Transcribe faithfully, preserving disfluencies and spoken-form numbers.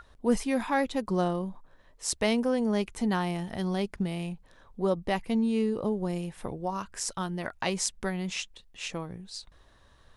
With your heart aglow, spangling Lake Tenaya and Lake May will beckon you away for walks on their ice-burnished shores.